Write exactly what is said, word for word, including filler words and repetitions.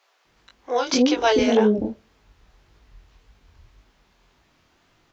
мультики валера